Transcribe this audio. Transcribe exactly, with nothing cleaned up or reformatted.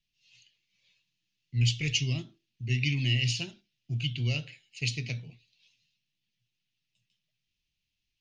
Mespretxua, begirune eza, ukituak, festetako.